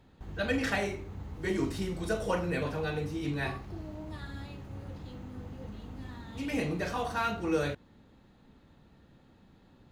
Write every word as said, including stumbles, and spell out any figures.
แล้วไม่มีใครไปอยู่ทีมกูสักคนไหนบอกทำงานเป็นทีมไงกูไงกูอยู่ทีมมึงอยู่นี่ไงนี่ไม่เห็นมึงจะเข้าข้างกูเลย